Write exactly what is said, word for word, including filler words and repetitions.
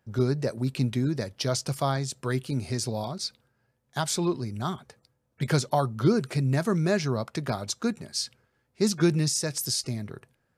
good that we can do that justifies breaking his laws? Absolutely not, because our good can never measure up to God's goodness. His goodness sets the standard.